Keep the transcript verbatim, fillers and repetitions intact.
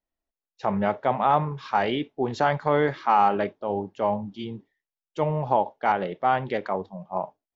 尋日咁啱喺半山區夏力道撞見中學隔離班嘅舊同學